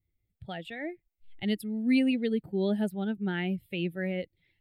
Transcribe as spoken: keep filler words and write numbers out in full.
pleasure. And it's really, really cool. It has one of my favorite